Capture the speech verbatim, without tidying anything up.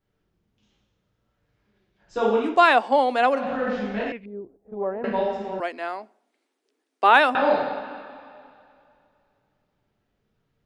So when you buy a home, and I would encourage you, many of you who are in Baltimore right now, buy a home.